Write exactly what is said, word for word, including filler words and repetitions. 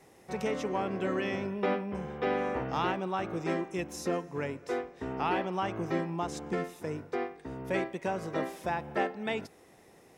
In case you're wondering, I'm in like with you, it's so great. I'm in like with you, must be fate. Fate because of the fact that makes